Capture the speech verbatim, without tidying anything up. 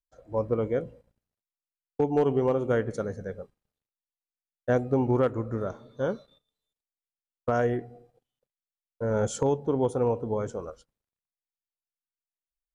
ভদ্রলোকের, খুব মুরব্বী মানুষ গাড়িটি চালাইছে দেখেন, একদম বুড়া ঢুডুরা। হ্যাঁ, প্রায় সত্তর বছরের মতো বয়স ওনার।